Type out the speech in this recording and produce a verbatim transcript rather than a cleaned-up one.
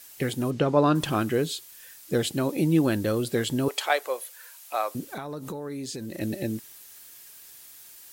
There's no double entendres. There's no innuendos. There's no type of uh, allegories and, and, and